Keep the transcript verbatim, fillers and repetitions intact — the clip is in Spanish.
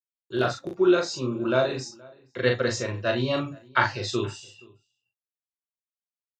Las cúpulas singulares representarían a Jesús.